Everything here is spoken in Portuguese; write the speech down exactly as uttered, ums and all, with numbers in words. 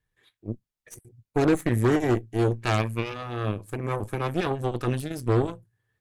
Quando eu fui ver, eu tava. Foi no, meu- foi no avião, voltando de Lisboa.